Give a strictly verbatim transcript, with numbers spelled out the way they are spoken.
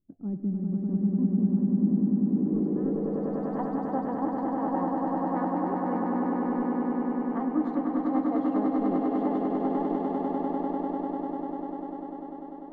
انگشت کوچکش را